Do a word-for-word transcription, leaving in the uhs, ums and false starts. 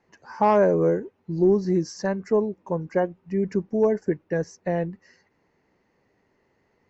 however, lose his Central contract due to poor fitness and